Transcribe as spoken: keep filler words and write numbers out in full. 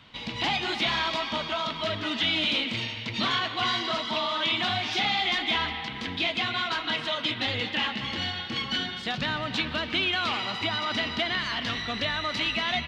Ed usiamo un po' troppo i blue jeans, ma quando fuori noi ce ne andiamo, chiediamo a mamma i soldi per il tram. Se abbiamo un cinquantino non stiamo a tentennare, non compriamo sigarette.